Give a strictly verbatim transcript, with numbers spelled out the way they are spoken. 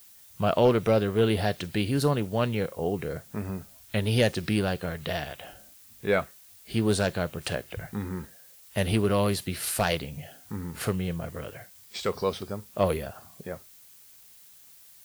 my older brother really had to be, he was only one year older, mm-hmm. and he had to be like our dad. Yeah. He was like our protector. Mm-hmm. And he would always be fighting mm-hmm. for me and my brother. You still close with him? Oh, yeah. Yeah.